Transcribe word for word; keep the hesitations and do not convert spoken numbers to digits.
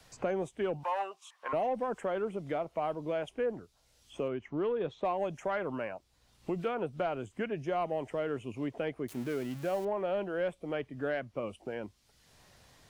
stainless steel bolts, and all of our trailers have got a fiberglass fender. So it's really a solid trailer mount. We've done about as good a job on trailers as we think we can do, and you don't want to underestimate the grab post, man.